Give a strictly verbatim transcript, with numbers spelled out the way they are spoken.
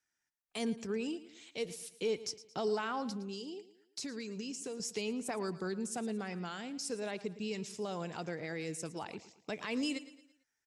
And three, it, it allowed me to release those things that were burdensome in my mind so that I could be in flow in other areas of life. Like I needed